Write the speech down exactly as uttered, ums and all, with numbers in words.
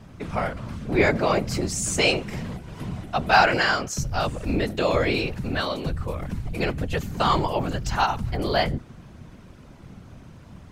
Part. We are going to sink about an ounce of Midori melon liqueur. You're going to put your thumb over the top and let